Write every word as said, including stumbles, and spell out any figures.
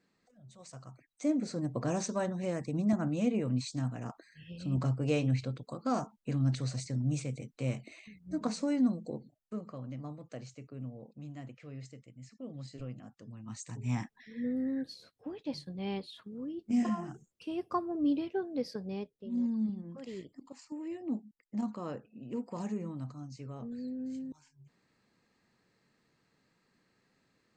調査か。全部そのやっぱガラス張りの部屋でみんなが見えるようにしながら、そのええ学芸員の人とかがいろんな調査してるのを見せてて、なんかそういうのもこう、文化をね、守ったりしていくのをみんなで共有しててね、すごい面白いなって思いましたね。うーん、すごいですね。そういったね経過も見れるんですねっていううのがびっん。くり。なんかそういうの、なんかよくあるような感じうがしーん。ますね。